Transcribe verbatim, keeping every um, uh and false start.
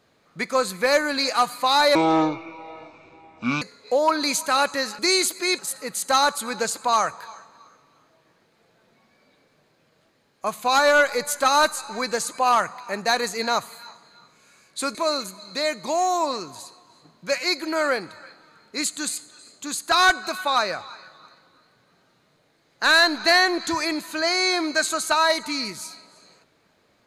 Because verily a fire it only starts, these people, it starts with a spark. A fire, it starts with a spark, and that is enough. So people, their goals, the ignorant, is to, to start the fire and then to inflame the societies.